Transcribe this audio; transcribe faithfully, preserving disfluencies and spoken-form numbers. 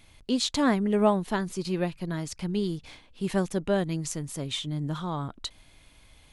Each time Laurent fancied he recognized Camille, he felt a burning sensation in the heart.